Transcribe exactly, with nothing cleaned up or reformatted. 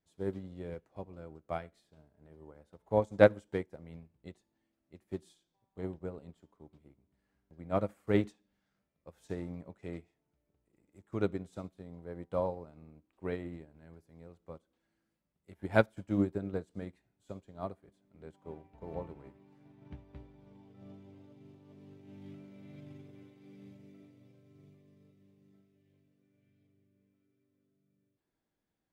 it's very uh, popular with bikes uh, and everywhere. So of course, in that respect, I mean, it it fits very well into Copenhagen. We're not afraid of saying, okay, it could have been something very dull and grey and everything else, but if we have to do it, then let's make something out of it and let's go go all the way.